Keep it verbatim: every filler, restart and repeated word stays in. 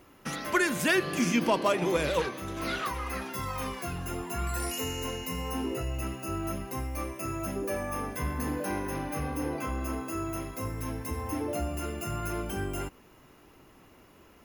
Presentes de Papai Noel.